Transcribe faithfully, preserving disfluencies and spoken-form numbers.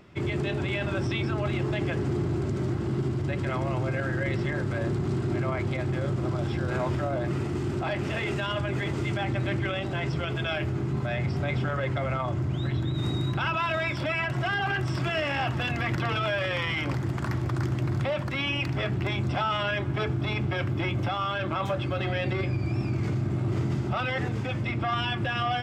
You're getting into the end of the season, what are you thinking? Thinking I want to win every race here, but I know I can't do it, but I'm not sure I'll try. I tell you, Donovan, great to see you back in victory lane. Nice run tonight. Thanks. Thanks for everybody coming out. Appreciate it. How about a race fans? Donovan Smith in victory lane. fifty fifty time, fifty fifty time. How much money, Randy? one hundred fifty-five dollars.